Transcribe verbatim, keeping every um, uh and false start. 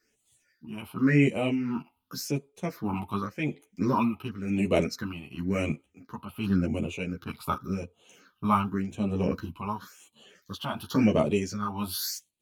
Yeah, for me, um, it's a tough one because I think a lot of people in the New Balance community weren't proper feeling them when I was showing the pics. Like the lime green turned a lot of people off. I was chatting to Tom about these, and I was